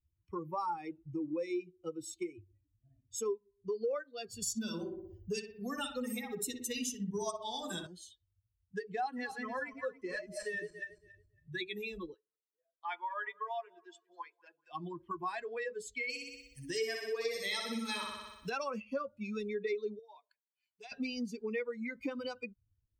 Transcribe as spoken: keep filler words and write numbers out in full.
provide the way of escape. So the Lord lets us know that we're not going to have a temptation brought on us that God hasn't already looked at and said they can handle it. I've already brought it to this point that I'm going to provide a way of escape, and they have a way, an avenue out. That ought to help you in your daily walk. That means that whenever you're coming up